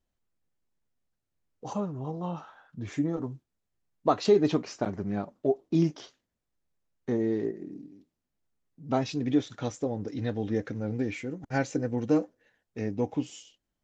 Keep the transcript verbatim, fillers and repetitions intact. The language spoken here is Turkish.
Abi valla düşünüyorum. Bak şey de çok isterdim ya. O ilk e, ben şimdi biliyorsun Kastamonu'da İnebolu yakınlarında yaşıyorum. Her sene burada e, dokuz